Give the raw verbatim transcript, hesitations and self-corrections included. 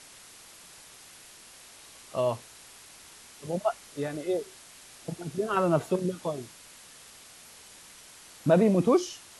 اه. طب هم يعني ايه؟ هم قافلين على نفسهم ليه طيب؟ ما بيموتوش؟